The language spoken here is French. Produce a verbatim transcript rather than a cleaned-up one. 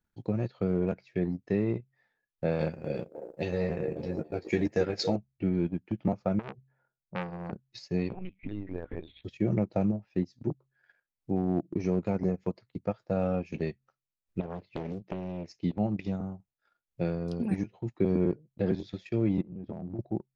Pour connaître, heu, l'actualité, heu et les l'actualité récente de de toute ma famille, heu, c'est on utilise les réseaux sociaux, notamment Facebook, où je regarde les photos qu'ils partagent, les leur actualité, ce qu'ils vont bien. Heu, Ouais. je trouve que les réseaux sociaux, ils nous ont beaucoup